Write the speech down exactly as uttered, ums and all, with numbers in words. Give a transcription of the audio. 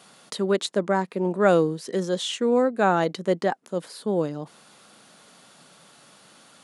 to which the bracken grows is a sure guide to the depth of soil.